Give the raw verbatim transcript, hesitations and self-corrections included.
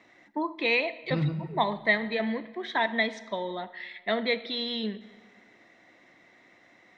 Porque eu fico Uhum. morta, é um dia muito puxado na escola, é um dia que